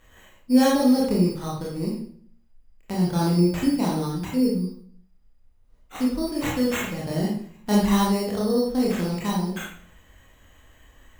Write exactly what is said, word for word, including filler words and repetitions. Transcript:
You have a living compliment, and got a new tea-gown on, too. She pulled her skirts together and patted a little place on the couch.